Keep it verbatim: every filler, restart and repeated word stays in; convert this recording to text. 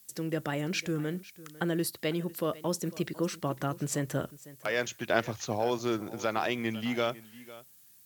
der Bayern stürmen. Analyst Benny Hupfer aus dem Tipico Sportdatencenter. Bayern spielt einfach zu Hause in seiner eigenen Liga.